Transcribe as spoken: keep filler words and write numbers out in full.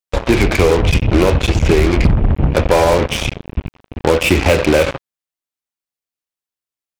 difficult not to think about what she had left